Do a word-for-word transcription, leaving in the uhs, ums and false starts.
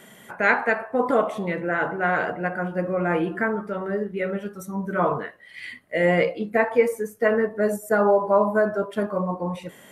tak, tak potocznie dla, dla, dla każdego laika, no to my wiemy, że to są drony. I takie systemy bezzałogowe do czego mogą się